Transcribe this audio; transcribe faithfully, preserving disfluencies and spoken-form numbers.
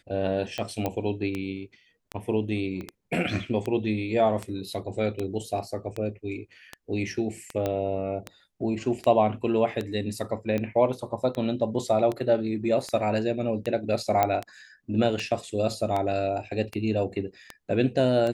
آه، الشخص المفروض ي... المفروض ي... المفروض يعرف الثقافات ويبص على الثقافات وي... ويشوف آه، ويشوف طبعا كل واحد، لان ثقافة لان حوار الثقافات وان انت تبص عليه وكده بي- بيأثر على، زي ما انا قلت لك، بيأثر على دماغ الشخص ويأثر على حاجات كتيرة وكده. طب انت